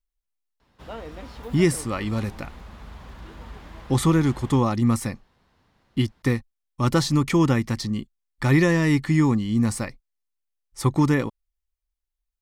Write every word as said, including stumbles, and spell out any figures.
イエスは言われた。恐れることはありません。行って私の兄弟たちにガリラヤへ行くように言いなさい。そこで